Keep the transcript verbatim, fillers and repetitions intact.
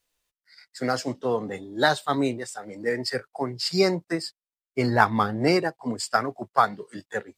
Es un asunto donde las familias también deben ser conscientes en la manera como están ocupando el territorio